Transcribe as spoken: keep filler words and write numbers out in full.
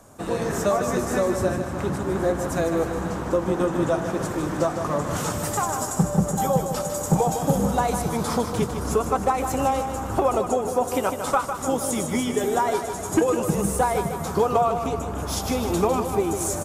So six oh seven, Kids Queen Entertainment, w w w dot kids queen dot com. Yo, my whole life's been crooked, so if I die tonight, I wanna go fucking a fat pussy, read the light, buns inside, gun on hit, straight numb face.